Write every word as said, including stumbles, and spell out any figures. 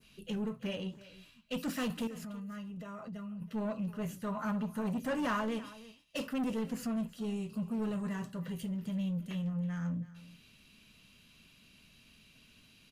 europei. E tu sai che io sono ormai da, da un po' in questo ambito editoriale e quindi delle persone che, con cui ho lavorato precedentemente non,